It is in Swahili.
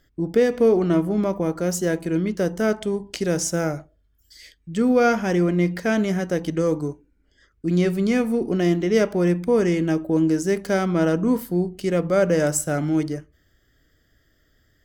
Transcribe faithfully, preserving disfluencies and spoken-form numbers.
Upepo unavuma kwa kasi ya kilomita tatu kila saa. Jua halionekani hata kidogo. Unyevunyevu unaendelea polepole na kuongezeka maradufu kila baada ya saa moja.